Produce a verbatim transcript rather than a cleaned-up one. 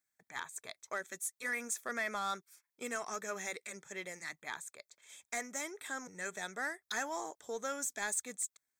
basket. Or if it's earrings for my mom, you know, I'll go ahead and put it in that basket. And then come November, I will pull those baskets